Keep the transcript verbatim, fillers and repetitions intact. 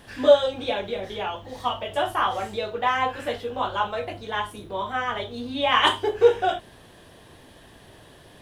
เมืองเดี่ยวเดี่ยวเดี่ยวกูขอเป็นเจ้าสาววันเดียวกูได้กูใส่ชุดหมอลำมาตั้งแต่กีฬาสีม.ห้าอะไรอีเหี้ย